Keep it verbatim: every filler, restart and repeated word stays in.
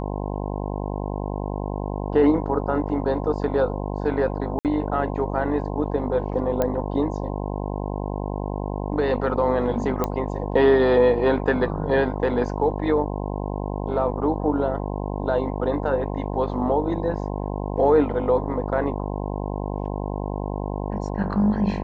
¿Qué importante invento se le, se le atribuye a Johannes Gutenberg en el año quince? Eh, perdón, en el siglo quince. Eh, el, tele, el telescopio, la brújula, la imprenta de tipos móviles o el reloj mecánico. Está como difícil.